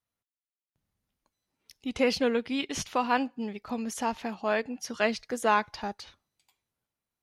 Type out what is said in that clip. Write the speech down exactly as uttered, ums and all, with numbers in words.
Die Technologie ist vorhanden, wie Kommissar Verheugen zu Recht gesagt hat.